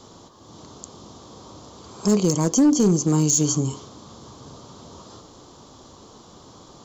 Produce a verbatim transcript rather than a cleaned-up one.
валера один день из моей жизни